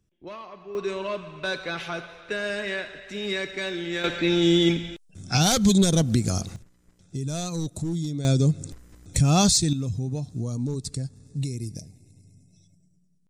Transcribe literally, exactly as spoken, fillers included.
واعبد ربك حتى يأتيك اليقين عابدنا ربك إلى أكو يماده كاس اللهوبة وموتك جيردا